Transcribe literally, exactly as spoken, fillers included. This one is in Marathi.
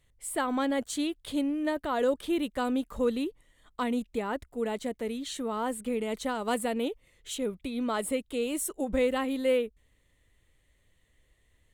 सामानाची खिन्न काळोखी रिकामी खोली आणि त्यात कुणाच्यातरी श्वास घेण्याच्या आवाजाने शेवटी माझे केस उभे राहिले.